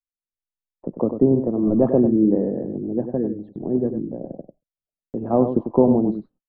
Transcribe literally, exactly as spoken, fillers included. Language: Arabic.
فكرتني انت لما دخل ال- لما دخل ال- اسمه ايه ده ال- الهاوس اوف كومونز،